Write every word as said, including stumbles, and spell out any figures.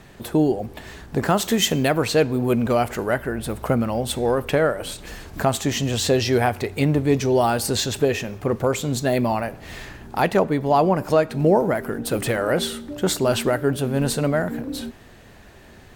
tool. The Constitution never said we wouldn't go after records of criminals or of terrorists. The Constitution just says you have to individualize the suspicion, put a person's name on it. I tell people I want to collect more records of terrorists, just less records of innocent Americans.